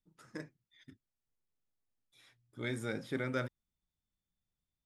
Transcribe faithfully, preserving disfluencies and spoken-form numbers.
Pois é, tirando a